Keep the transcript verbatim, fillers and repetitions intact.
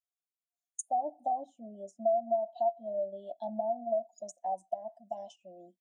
South Vacherie is known more popularly among locals as Back Vacherie.